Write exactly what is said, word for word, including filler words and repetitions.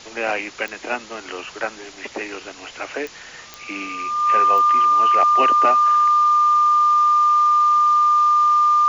a ir penetrando en los grandes misterios de nuestra fe, y el bautismo es la puerta